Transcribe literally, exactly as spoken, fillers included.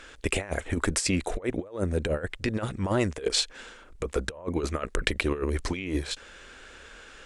The cat, who could see quite well in the dark, did not mind this, but the dog was not particularly pleased.